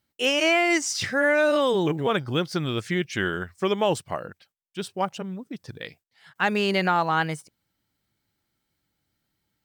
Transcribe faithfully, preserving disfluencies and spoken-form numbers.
is true. But if you want a glimpse into the future, for the most part, just watch a movie today. I mean, in all honesty,